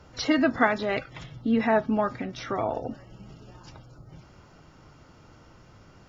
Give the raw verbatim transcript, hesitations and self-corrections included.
to the project, you have more control.